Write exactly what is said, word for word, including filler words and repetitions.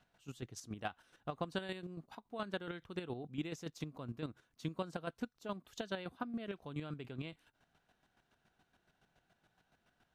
압수수색했습니다. 검찰은 확보한 자료를 토대로 미래에셋 증권 등 증권사가 특정 투자자의 환매를 권유한 배경에